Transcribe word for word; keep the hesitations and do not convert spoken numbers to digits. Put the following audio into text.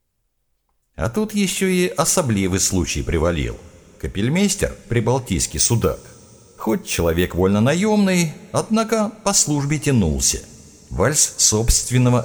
А тут еще и особливый случай привалил. Капельмейстер, прибалтийский судак, хоть человек вольно наемный, однако по службе тянулся. Вальс собственного